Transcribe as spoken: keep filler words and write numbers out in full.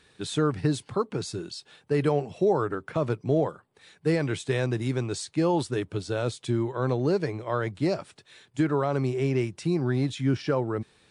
to serve his purposes. They don't hoard or covet more. They understand that even the skills they possess to earn a living are a gift. Deuteronomy eight eighteen reads, "You shall remember